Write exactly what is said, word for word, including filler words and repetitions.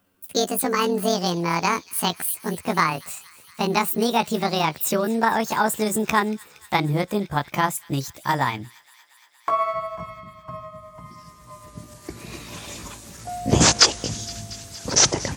geht es um einen Serienmörder, Sex und Gewalt. Wenn das negative Reaktionen bei euch auslösen kann, dann hört den Podcast nicht allein. Mystic.